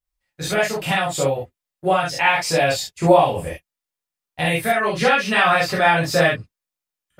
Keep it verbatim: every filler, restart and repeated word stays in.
The special counsel wants access to all of it. And a federal judge now has come out and said,